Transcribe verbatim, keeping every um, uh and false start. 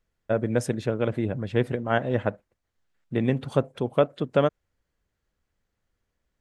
بالناس اللي شغاله فيها، مش هيفرق معايا اي حد، لان انتوا خدتوا خدتوا الثمن.